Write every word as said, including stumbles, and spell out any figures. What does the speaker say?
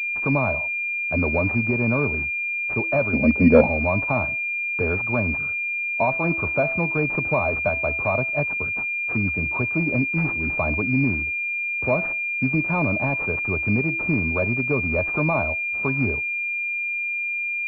per mile, and the ones who get in early so everyone can go home on time. There's Grainger, offering professional-grade supplies backed by product experts so you can quickly and easily find what you need. Plus, you can count on access to a committed team ready to go the extra mile for you.